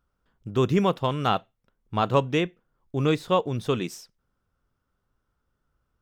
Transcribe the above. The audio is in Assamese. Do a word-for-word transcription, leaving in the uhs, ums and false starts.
দধি মথন নাট মাধৱদেৱ, ঊনৈছশ ঊনচল্লিছ